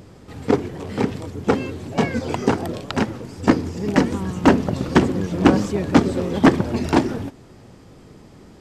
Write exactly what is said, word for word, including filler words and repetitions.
Россия, которая